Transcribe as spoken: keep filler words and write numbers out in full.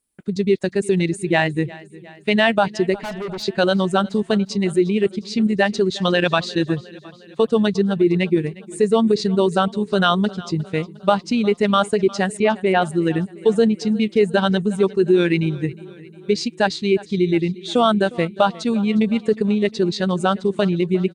Çarpıcı bir takas önerisi geldi. Fenerbahçe'de kadro dışı kalan Ozan Tufan için ezeli rakip şimdiden çalışmalara başladı. Fotomac'ın haberine göre, sezon başında Ozan Tufan'ı almak için Fenerbahçe ile temasa geçen siyah beyazlıların, Ozan için bir kez daha nabız yokladığı öğrenildi. Beşiktaşlı yetkililerin, şu anda Fenerbahçe U yirmi bir takımıyla çalışan Ozan Tufan ile birlikte